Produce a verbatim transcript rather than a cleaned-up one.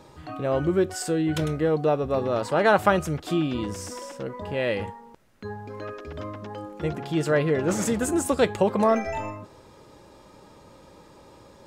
You know, move it so you can go blah, blah, blah, blah. So I gotta find some keys. Okay. I think the key is right here. Doesn't see? Doesn't this look like Pokemon?